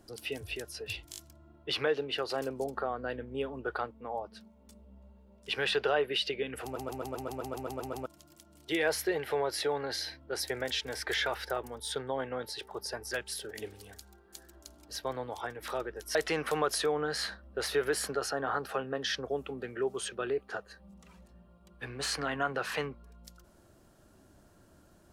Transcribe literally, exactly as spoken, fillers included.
vierundvierzig. Ich melde mich aus einem Bunker an einem mir unbekannten Ort. Ich möchte drei wichtige Informationen. Die erste Information ist, dass wir Menschen es geschafft haben, uns zu neunundneunzig Prozent selbst zu eliminieren. Es war nur noch eine Frage der Zeit. Die zweite Information ist, dass wir wissen, dass eine Handvoll Menschen rund um den Globus überlebt hat. Wir müssen einander finden.